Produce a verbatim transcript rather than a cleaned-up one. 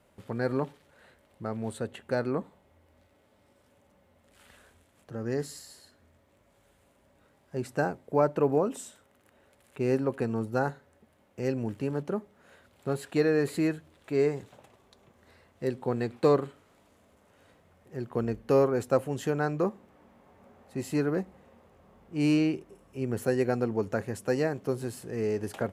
ponerlo. Vamos a checarlo. Otra vez. Ahí está, cuatro volts, que es lo que nos da el multímetro. Entonces quiere decir que el conector, el conector está funcionando, sí sirve, y, y me está llegando el voltaje hasta allá. Entonces eh, descartamos